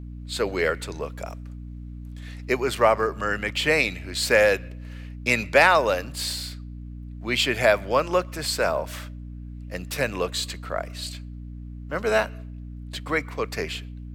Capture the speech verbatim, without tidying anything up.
so we are to look up. It was Robert Murray McCheyne who said, in balance, we should have one look to self and ten looks to Christ. Remember that? It's a great quotation.